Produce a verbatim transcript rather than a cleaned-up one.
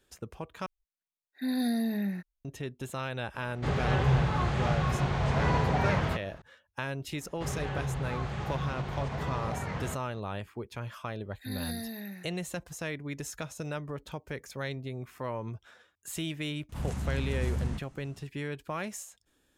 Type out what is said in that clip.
the podcast designer and developer works on ConvertKit, and she's also best known for her podcast Design Life, which I highly recommend. In this episode, we discuss a number of topics ranging from C V, portfolio, and job interview advice.